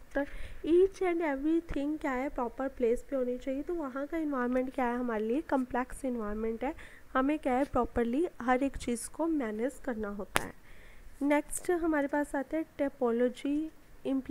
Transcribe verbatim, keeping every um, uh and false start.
Each and every thing क्या है proper place पे होनी चाहिए। तो वहाँ का इन्वायरमेंट क्या है हमारे लिए कम्प्लेक्स इन्वायरमेंट है, हमें क्या है प्रॉपरली हर एक चीज़ को मैनेज करना होता है। नेक्स्ट हमारे पास आता है टेपोलॉजी